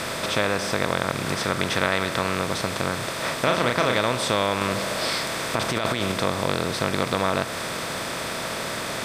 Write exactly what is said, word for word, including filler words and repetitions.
c'è adesso che poi inizierà a vincere Hamilton costantemente. Tra l'altro peccato che Alonso partiva quinto, se non ricordo male.